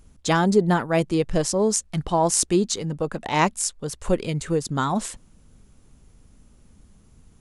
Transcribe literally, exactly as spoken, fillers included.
John did not write the epistles, and Paul's speech in the book of Acts was put into his mouth.